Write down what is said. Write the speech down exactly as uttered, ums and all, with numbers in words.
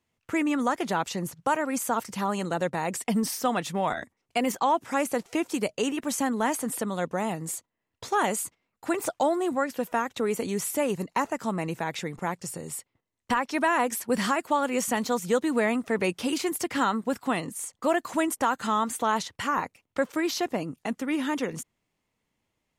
premium luggage options, buttery soft Italian leather bags, and so much more. And is all priced at fifty to eighty percent less than similar brands. Plus, Quince only works with factories that use safe and ethical manufacturing practices. Pack your bags with high-quality essentials you'll be wearing for vacations to come with Quince. Go to quince.com slash pack for free shipping and three hundred